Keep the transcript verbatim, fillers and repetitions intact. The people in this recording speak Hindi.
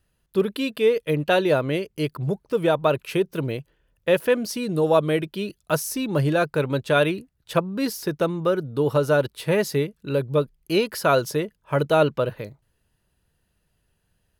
तुर्की के एंटाल्या में एक मुक्त व्यापार क्षेत्र में एफ़एमसी नोवामेड की अस्सी महिला कर्मचारी छब्बीस सितंबर, दो हजार छः से लगभग एक साल से हड़ताल पर हैं।